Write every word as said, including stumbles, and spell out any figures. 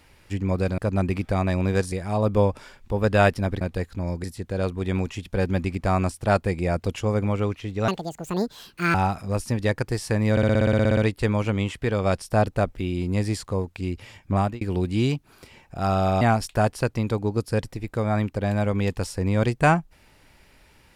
žiť moderne na digitálnej univerzite, alebo povedať napríklad technológie, teraz budem učiť predmet digitálna stratégia, to človek môže učiť len keď je skúsený. A vlastne vďaka tej seniorite môžem inšpirovať startupy, neziskovky, mladých ľudí. A stať sa týmto Google certifikovaným trénerom je tá seniorita.